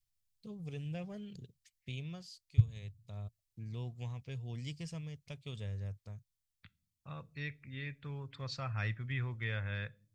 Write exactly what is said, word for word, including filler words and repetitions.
तो वृंदावन फेमस क्यों है इतना? लोग वहां पे होली के समय इतना क्यों जाया जाता है? अब एक ये तो थोड़ा सा हाइप भी हो गया है।